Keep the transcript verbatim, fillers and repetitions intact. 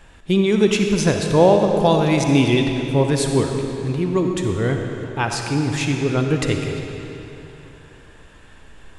He knew that she possessed all the qualities needed for this work, and he wrote to her, asking if she would undertake it.